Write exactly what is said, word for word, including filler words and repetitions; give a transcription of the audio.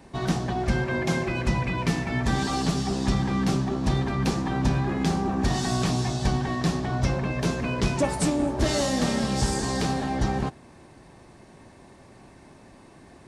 Doch du bist